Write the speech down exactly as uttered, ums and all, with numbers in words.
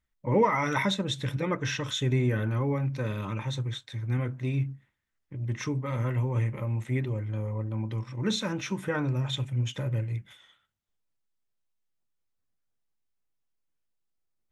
وهو على حسب استخدامك الشخصي ليه، يعني هو انت على حسب استخدامك ليه بتشوف بقى هل هو هيبقى مفيد ولا ولا مضر، ولسه هنشوف يعني اللي هيحصل في المستقبل ايه.